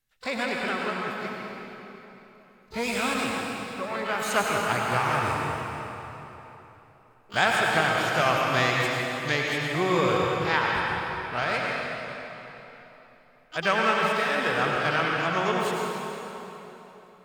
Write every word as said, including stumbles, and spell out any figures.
Hey, honey, can I run with you? Hey, honey, don't worry about supper. I got it. That's the kind of stuff makes, makes good happen, right? I don't understand it, I'm, and I'm, I'm a little